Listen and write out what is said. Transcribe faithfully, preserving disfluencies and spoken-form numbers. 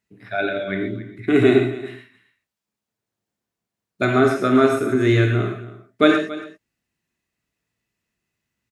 Jala, güey. Está más está más sencilla, ¿no? ¿Cuál cuál?